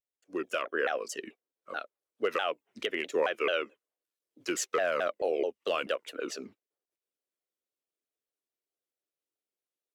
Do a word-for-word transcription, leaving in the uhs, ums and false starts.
with that reality, uh, without giving into either uh, despair or blind optimism.